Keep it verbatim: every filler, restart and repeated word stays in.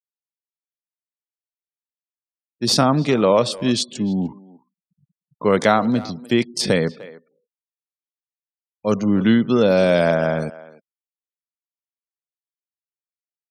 Det samme gælder også, hvis du går i gang med dit vægttab, og du i løbet af